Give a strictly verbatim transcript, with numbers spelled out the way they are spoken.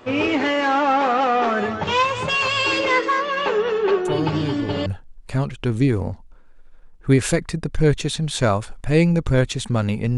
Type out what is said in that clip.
Count de Ville, who effected the purchase himself, paying the purchase money in